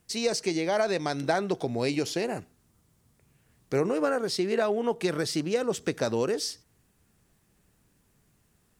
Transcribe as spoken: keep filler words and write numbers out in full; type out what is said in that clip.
Mesías que llegara demandando como ellos eran. Pero no iban a recibir a uno que recibía a los pecadores